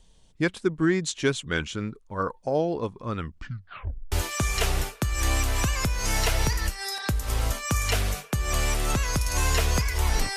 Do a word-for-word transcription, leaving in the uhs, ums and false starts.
Yet the breeds just mentioned are all of unimpeachable.